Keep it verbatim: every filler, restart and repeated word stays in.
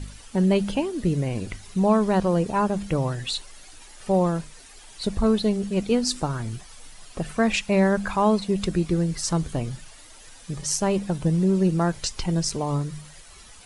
and they can be made more readily out of doors, for, supposing it is fine, the fresh air calls you to be doing something, and the sight of the newly marked tennis lawn,